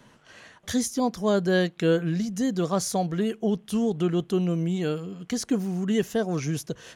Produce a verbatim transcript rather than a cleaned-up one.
Christian Troadec, euh, l'idée de rassembler autour de l'autonomie, euh, qu'est-ce que vous vouliez faire au juste?